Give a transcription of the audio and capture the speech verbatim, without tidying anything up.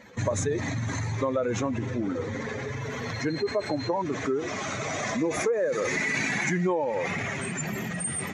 passé dans la région du Poul. Je ne peux pas comprendre que nos frères du Nord